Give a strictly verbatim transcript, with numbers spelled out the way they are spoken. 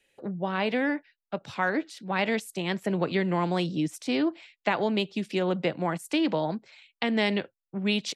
wider apart, wider stance than what you're normally used to, that will make you feel a bit more stable. And then reach